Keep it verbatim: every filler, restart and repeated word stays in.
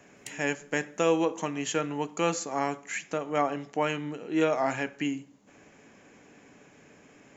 have better work condition workers are treated well employer are happy